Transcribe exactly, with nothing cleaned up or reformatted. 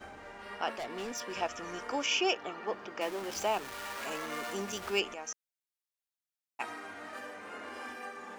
But that means we have to negotiate and work together with them and integrate their